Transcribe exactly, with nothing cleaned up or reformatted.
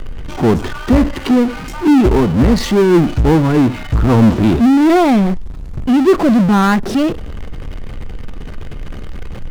kod tetke i odnesi joj ovaj krompir. Ne, idi kod bake